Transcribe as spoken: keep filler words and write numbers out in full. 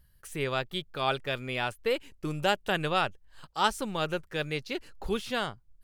ग्राह्‌क सेवा गी काल करने आस्तै तुं'दा धन्नवाद। अस मदद करने च खुश आं।